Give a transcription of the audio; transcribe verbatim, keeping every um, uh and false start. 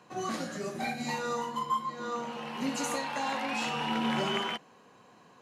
Mudo de opinião, vinte centavos.